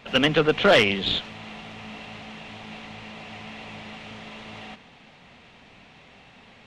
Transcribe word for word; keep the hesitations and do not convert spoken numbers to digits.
them into the trays.